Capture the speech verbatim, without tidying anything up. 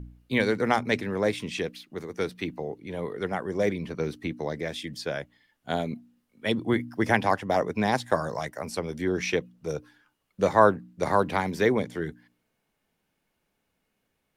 you know, they're, they're not making relationships with, with those people. You know, they're not relating to those people, I guess you'd say. Um, maybe we, we kind of talked about it with NASCAR, like on some of the viewership, the, the hard, the hard times they went through.